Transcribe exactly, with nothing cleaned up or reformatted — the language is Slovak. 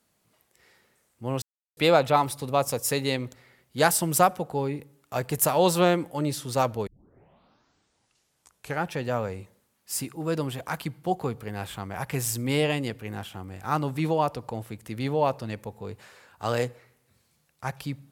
Možno spievať Žalm stodvadsaťsedem, ja som za pokoj, ale keď sa ozvem, oni sú za boj. Kráčaj ďalej. Si uvedom, že aký pokoj prinášame, aké zmierenie prinášame. Áno, vyvolá to konflikty, vyvolá to nepokoj, ale aký